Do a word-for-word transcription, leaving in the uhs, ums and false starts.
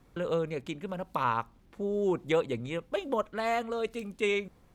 เลยเออเนี่ยกินขึ้นมานะปากพูดเยอะอย่างนี้ไม่หมดแรงเลยจริงๆ